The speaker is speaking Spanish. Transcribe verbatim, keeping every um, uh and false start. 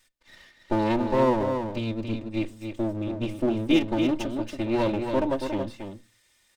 pudiendo difundir con mucha facilidad la información